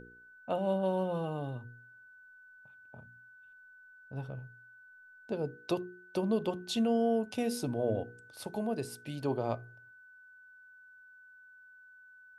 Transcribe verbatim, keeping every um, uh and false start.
ああ、だから、だからど、どの、どっちのケースもそこまでスピードが、